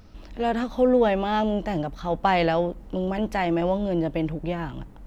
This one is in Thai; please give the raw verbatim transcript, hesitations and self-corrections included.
แล้วถ้าเขารวยมากมึงแต่งกับเขาไปแล้วมึงมั่นใจไหมว่าเงินจะเป็นทุกอย่างอะ